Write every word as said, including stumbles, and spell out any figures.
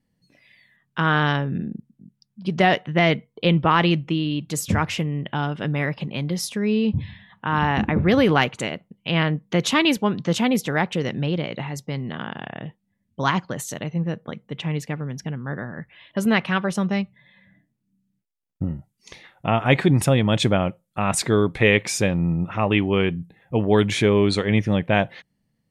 um, that that embodied the destruction of American industry. Uh, I really liked it, and the Chinese woman, the Chinese director that made it has been uh, blacklisted. I think that like the Chinese government's going to murder her. Doesn't that count for something? Hmm. Uh, I couldn't tell you much about Oscar picks and Hollywood award shows or anything like that.